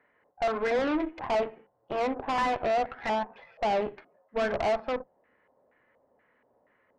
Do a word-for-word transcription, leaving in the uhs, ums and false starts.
A range-type anti-aircraft sight was also